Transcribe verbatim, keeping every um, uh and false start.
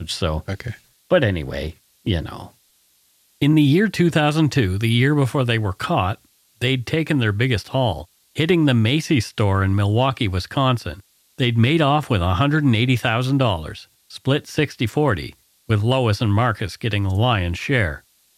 So, okay. But anyway, you know, in the year two thousand two, the year before they were caught, they'd taken their biggest haul, hitting the Macy's store in Milwaukee, Wisconsin. They'd made off with one hundred eighty thousand dollars, split sixty forty, with Lois and Marcus getting the lion's share.